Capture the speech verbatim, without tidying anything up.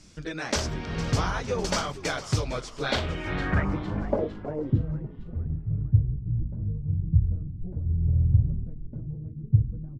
Why your mouth got so much platinum?